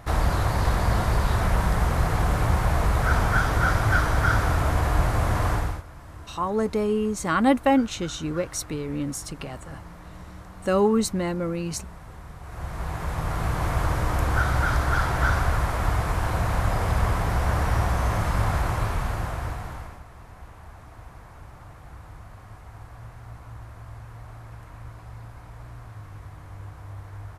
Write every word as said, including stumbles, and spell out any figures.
Holidays and adventures you experienced together. Those memories